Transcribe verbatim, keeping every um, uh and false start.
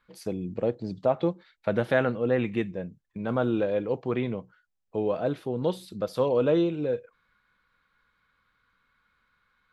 البرايتنس بتاعته، فده فعلا قليل جدا. انما ال- الاوبو رينو هو ألف ونص، بس هو قليل